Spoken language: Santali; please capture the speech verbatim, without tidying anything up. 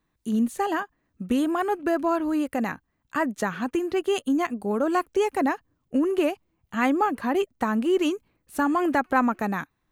ᱤᱧ ᱥᱟᱞᱟᱜ ᱵᱮᱢᱟᱱᱚᱛ ᱵᱮᱣᱦᱟᱨ ᱦᱩᱭ ᱟᱠᱟᱱᱟ ᱟᱨ ᱡᱟᱦᱟᱸ ᱛᱤᱱ ᱨᱮᱜᱮ ᱤᱧᱟᱹᱜ ᱜᱚᱲᱚ ᱞᱟᱹᱠᱛᱤ ᱟᱠᱟᱱᱟ ᱩᱱᱜᱮ ᱟᱭᱢᱟ ᱜᱷᱟᱹᱲᱤᱡ ᱛᱟᱸᱜᱤᱭ ᱨᱤᱧ ᱥᱟᱢᱟᱝ ᱫᱟᱯᱨᱟᱢ ᱟᱠᱟᱱᱟ ᱾